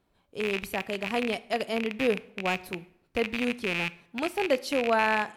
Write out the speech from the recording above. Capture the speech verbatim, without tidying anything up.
eh bisa kai ga hanyar R N two wato ta biyu kenan. Mun san da cewa